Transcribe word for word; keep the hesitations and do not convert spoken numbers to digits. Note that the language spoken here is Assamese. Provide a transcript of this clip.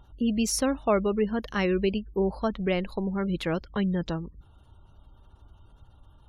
ই বিশ্বৰ সৰ্ববৃহৎ আয়ুৰ্বেদিক ঔষধ ব্ৰেণ্ডসমূহৰ ভিতৰত অন্যতম।